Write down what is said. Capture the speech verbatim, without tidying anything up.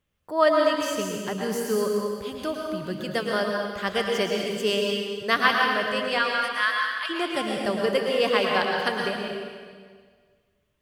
ꯀꯣꯜ-ꯂꯤꯛꯁꯤꯡ ꯑꯗꯨꯁꯨ ꯐꯦꯡꯗꯣꯛꯄꯤꯕꯒꯤꯗꯃꯛ ꯊꯥꯒꯠꯆꯔꯤ ꯏꯆꯦ꯫ ꯅꯍꯥꯛꯀꯤ ꯃꯇꯦꯡ ꯌꯥꯎꯗꯅ ꯑꯩꯅ ꯀꯔꯤ ꯇꯧꯒꯗꯒꯦ ꯍꯥꯏꯕ ꯈꯪꯗꯦ꯫